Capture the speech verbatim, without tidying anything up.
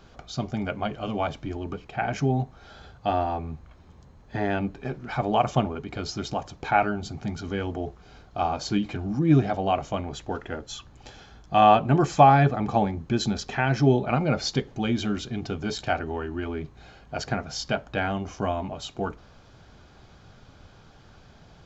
something that might otherwise be a little bit casual, um, and it, have a lot of fun with it because there's lots of patterns and things available, uh, so you can really have a lot of fun with sport coats. Uh, number five, I'm calling business casual, and I'm going to stick blazers into this category really as kind of a step down from a sport.